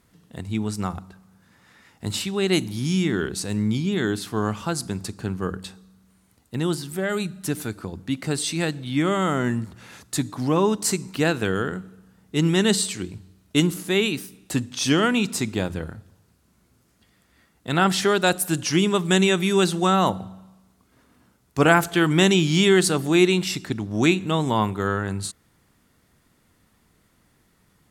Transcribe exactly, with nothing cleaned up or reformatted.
and he was not. And she waited years and years for her husband to convert. And it was very difficult because she had yearned to grow together in ministry, in faith, to journey together. And I'm sure that's the dream of many of you as well. But after many years of waiting, she could wait no longer. And